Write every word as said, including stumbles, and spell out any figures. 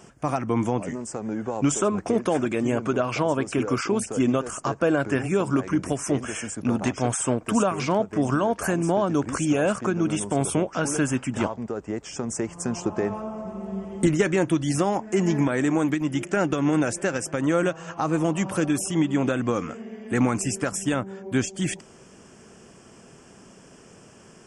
par album vendu. Nous sommes contents de gagner un peu d'argent avec quelque chose qui est notre appel intérieur le plus profond. Nous dépensons tout l'argent pour l'entraînement à nos prières que nous dispensons à ces étudiants. Il y a bientôt dix ans, Enigma et les moines bénédictins d'un monastère espagnol avaient vendu près de six millions d'albums. Les moines cisterciens de Stift